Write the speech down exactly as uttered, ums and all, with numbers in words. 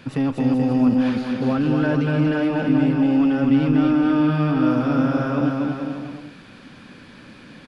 والذين يؤمنون بما